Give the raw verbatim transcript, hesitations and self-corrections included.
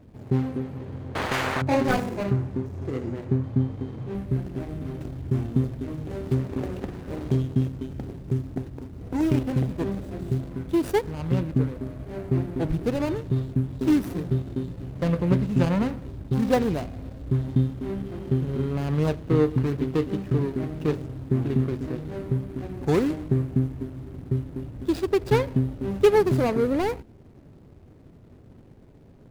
ভিতরে মানে কেন তোমরা কিছু জানো না? কি জানি না, আমি আর তো ক্রেডিটে কিছু পিকচার ক্লিক করেছে। কই কিসের পিকচার? কি বলতেছো বাবু এগুলো?